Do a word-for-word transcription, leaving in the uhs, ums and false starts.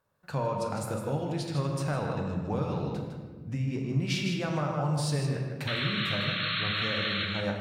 records as the oldest hotel in the world. The Nishiyama Onsen Kainka, located in Hayakawa